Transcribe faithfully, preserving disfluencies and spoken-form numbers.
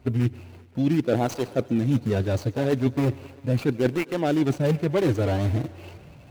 कभी पूरी तरह से खत्म नहीं किया जा सका है, जो कि दहशतगर्दी के माली वसाइल के बड़े ज़राए हैं।